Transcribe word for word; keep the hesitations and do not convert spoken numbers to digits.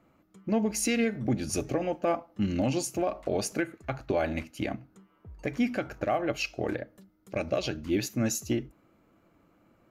В новых сериях будет затронуто множество острых актуальных тем, таких как травля в школе, продажа девственности,